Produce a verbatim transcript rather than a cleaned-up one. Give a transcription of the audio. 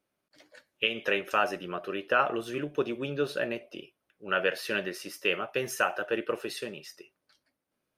Entra in fase di maturità lo sviluppo di Windows N T, una versione del sistema pensata per i professionisti.